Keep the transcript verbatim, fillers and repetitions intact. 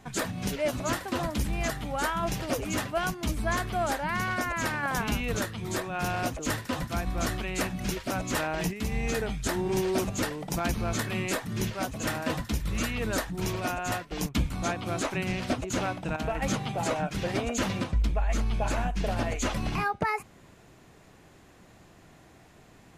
Levanta a mãozinha pro alto e vamos adorar. Vira pro lado, vai pra frente e pra trás. Vira pro outro, vai pra frente e pra trás. Vira pro lado, vai pra frente e pra trás. Vai para frente, vai para trás. É o passo.